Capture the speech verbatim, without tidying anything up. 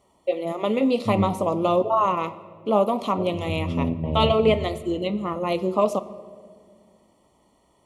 แบบเนี้ยมันไม่มีใครมาสอนเราว่าเราต้องทำยังไงอะค่ะตอนเราเรียนหนังสือในมหาลัยคือเขาสอน